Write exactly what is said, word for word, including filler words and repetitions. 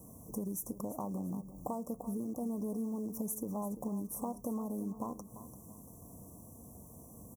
turistică a lumii. Cu alte cuvinte, ne dorim un festival cu un foarte mare impact